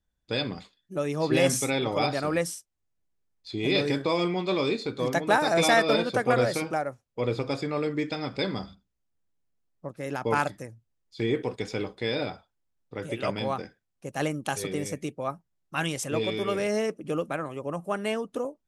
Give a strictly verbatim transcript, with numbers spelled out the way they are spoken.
tema. Lo dijo Bless, Siempre el lo colombiano hace. Bless. Sí, Él lo es que dijo. todo el mundo lo dice, todo el Está mundo está claro, o sea, claro todo el de mundo está eso. Por claro de eso, eso, claro. por eso casi no lo invitan a temas. Porque la Porque, parte, sí, porque se los queda qué loco, ¿ah? prácticamente. Qué talentazo tiene ese Eh, tipo, ¿ah? Mano, y ese loco tú lo eh, ves, yo lo, bueno, no, yo conozco a Neutro